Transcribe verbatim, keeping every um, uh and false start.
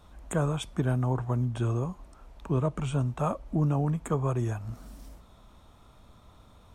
Cada aspirant a urbanitzador podrà presentar una única variant.